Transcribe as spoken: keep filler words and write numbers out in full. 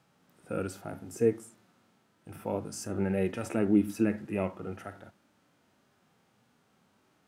third is five and six, and fourth is seven and eight, just like we've selected the output on tractor.